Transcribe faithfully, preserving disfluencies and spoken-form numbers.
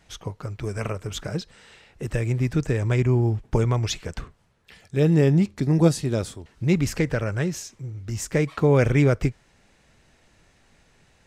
asko kantu ederra dauzka, ez? Eta egin ditut hamairu poema musikatu. Lehen nik nungoa zirazu? Ni Bizkaitarra naiz, Bizkaiko herri batik